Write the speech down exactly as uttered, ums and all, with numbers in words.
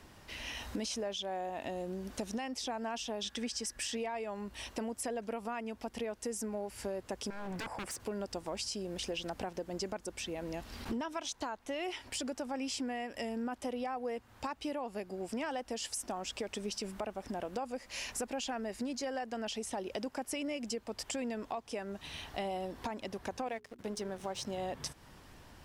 Myślę, że te wnętrza nasze rzeczywiście sprzyjają temu celebrowaniu patriotyzmu w takim duchu wspólnotowości i myślę, że naprawdę będzie bardzo przyjemnie. Na warsztaty przygotowaliśmy materiały papierowe głównie, ale też wstążki, oczywiście w barwach narodowych. Zapraszamy w niedzielę do naszej sali edukacyjnej, gdzie pod czujnym okiem pań edukatorek będziemy właśnie